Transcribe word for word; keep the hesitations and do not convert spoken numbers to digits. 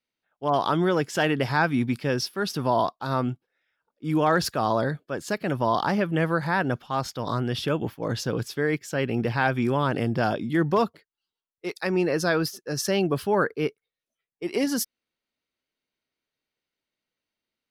Well, I'm really excited to have you because, first of all, um, you are a scholar, but second of all, I have never had an apostle on this show before, so it's very exciting to have you on. And uh, your book, it, I mean, as I was uh, saying before, it it is a